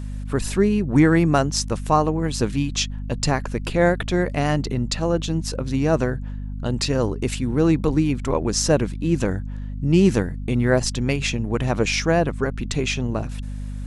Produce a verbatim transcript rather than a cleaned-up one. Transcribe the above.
For three weary months the followers of each attack the character and intelligence of the other, until, if you really believed what was said of either, neither, in your estimation, would have a shred of reputation left.